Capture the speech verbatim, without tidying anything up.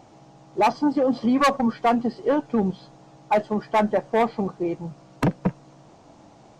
Lassen Sie uns lieber vom Stand des Irrtums als vom Stand der Forschung reden.